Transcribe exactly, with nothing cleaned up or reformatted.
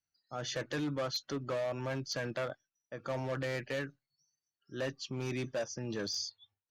A shuttle bus to Government Center accommodated Lechmere passengers.